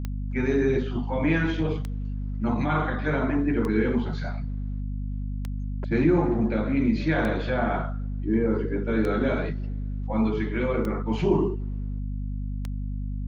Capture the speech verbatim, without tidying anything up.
que desde sus comienzos nos marca claramente lo que debemos hacer. Se dio un puntapié inicial allá, y veo al secretario Daladi, cuando se creó el Mercosur.